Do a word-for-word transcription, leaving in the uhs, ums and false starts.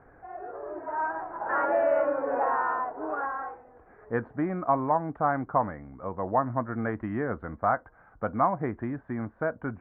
It's been a long time coming, over one hundred eighty years in fact, but now Haiti seems set to